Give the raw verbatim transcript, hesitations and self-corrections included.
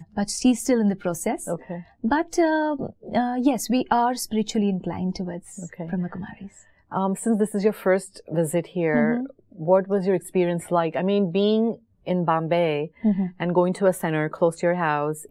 but she's still in the process. Okay. But uh, uh, yes, we are spiritually inclined towards okay. Brahmakumaris. Um, since this is your first visit here, mm-hmm. what was your experience like? I mean, being in Bombay mm-hmm. and going to a center close to your house,